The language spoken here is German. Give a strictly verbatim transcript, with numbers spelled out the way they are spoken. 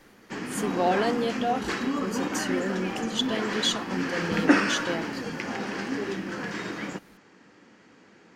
Sie wollen jedoch die Position mittelständischer Unternehmen stärken.